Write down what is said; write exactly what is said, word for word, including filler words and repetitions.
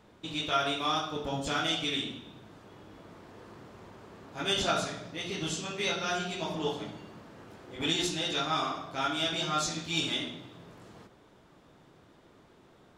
की तालीमात को पहुँचाने के लिए हमेशा से, देखिए दुश्मन भी अल्लाह ही की मखलूक है। इब्लीस ने जहाँ कामयाबी हासिल की है